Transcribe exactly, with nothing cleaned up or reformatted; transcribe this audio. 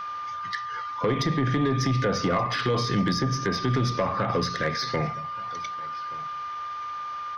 Heute befindet sich das Jagdschloss im Besitz des Wittelsbacher Ausgleichsfonds.